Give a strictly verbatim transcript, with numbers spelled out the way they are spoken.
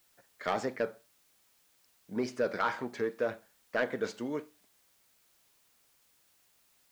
Krasecker, Mister Drachentöter, danke, dass du